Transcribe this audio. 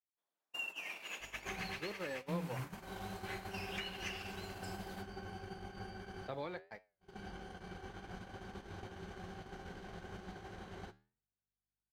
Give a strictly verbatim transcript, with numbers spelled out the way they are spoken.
ضر يا بابا. طب اقول لك حاجه،